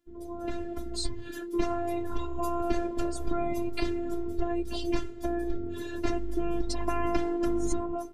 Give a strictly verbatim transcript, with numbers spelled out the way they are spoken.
My heart is breaking like you, but the times